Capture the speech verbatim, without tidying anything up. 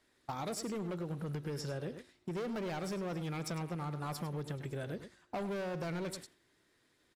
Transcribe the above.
அரசியலையும் உள்ளக்க கொண்டு வந்து பேசுறாரு. இதே மாதிரி அரசியல்வாதிங்க நினைச்சனால தான் நாடு நாசமா போச்சு அப்படிங்கிறாரு. அவங்க தனலட்சுமி